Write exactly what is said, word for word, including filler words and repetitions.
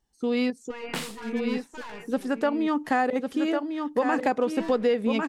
Suíço, suíço. Já fiz até um minhocário aqui. Vou marcar para você poder vir aqui.